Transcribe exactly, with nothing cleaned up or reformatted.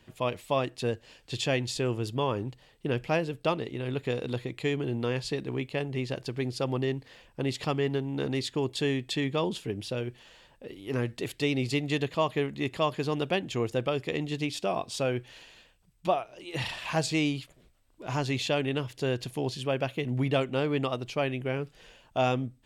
fight fight to to change Silva's mind. You know, players have done it. You know, look at look at Koeman and Niasse at the weekend. He's had to bring someone in, and he's come in and, and he scored two two goals for him. So, you know, if Deeney's injured, Akaka, Akaka's on the bench, or if they both get injured, he starts. So, but has he has he shown enough to, to force his way back in? We don't know. We're not at the training ground. Um,